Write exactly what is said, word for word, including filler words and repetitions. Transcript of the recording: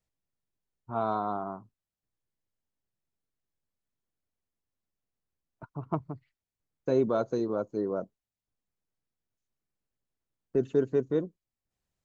हाँ। सही बात, सही बात, सही बात। फिर फिर फिर फिर